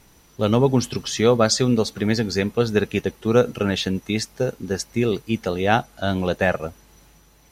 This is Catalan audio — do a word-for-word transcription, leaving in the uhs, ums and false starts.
La nova construcció va ser un dels primers exemples d'arquitectura renaixentista d'estil italià a Anglaterra.